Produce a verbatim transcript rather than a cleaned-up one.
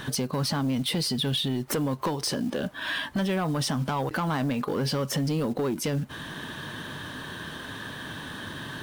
结构下面确实就是这么构成的。那就让我想到我刚来美国的时候曾经有过一件